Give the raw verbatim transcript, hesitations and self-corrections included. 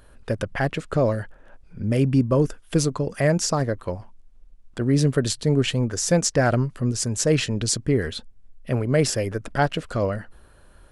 that the patch of color may be both physical and psychical, the reason for distinguishing the sense datum from the sensation disappears, and we may say that the patch of color